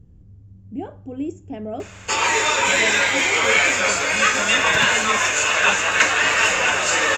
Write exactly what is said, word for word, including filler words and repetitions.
Beyond police cameras, there are other ways that you can make better use of your